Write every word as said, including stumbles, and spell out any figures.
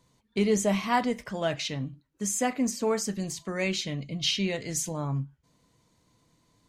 It is a hadith collection, the second source of inspiration in Shia Islam.